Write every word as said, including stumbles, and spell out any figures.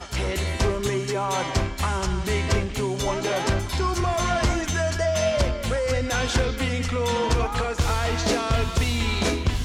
Head from a yard, I'm beginning to wonder. Tomorrow is the day when I shall be in clover, cause I shall be